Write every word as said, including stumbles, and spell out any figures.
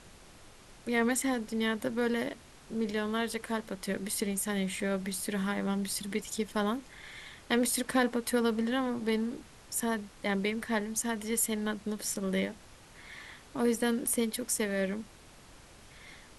Ya mesela dünyada böyle milyonlarca kalp atıyor. Bir sürü insan yaşıyor, bir sürü hayvan, bir sürü bitki falan. Yani bir sürü kalp atıyor olabilir ama benim sad yani benim kalbim sadece senin adını fısıldıyor. O yüzden seni çok seviyorum.